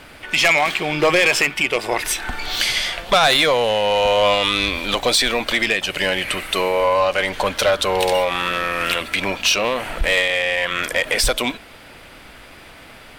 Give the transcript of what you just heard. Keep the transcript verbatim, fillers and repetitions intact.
Diciamo anche un dovere sentito forse. Ma io um, lo considero un privilegio prima di tutto aver incontrato um, Pinuccio, è, è, è stato un